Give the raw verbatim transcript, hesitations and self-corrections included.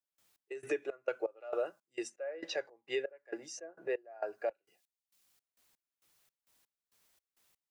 Es de planta cuadrada y está hecha con piedra caliza de la Alcarria.